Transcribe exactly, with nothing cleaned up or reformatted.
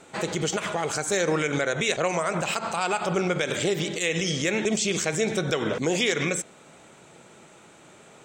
كي باش نحكوا على الخسائر ولا المرابيح راهو ما عندها حتى علاقه بالمبالغ، هذه آليا تمشي لخزينه الدوله من غير مس